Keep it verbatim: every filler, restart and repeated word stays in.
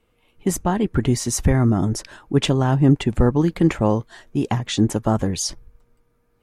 His body produces pheromones which allow him to verbally control the actions of others.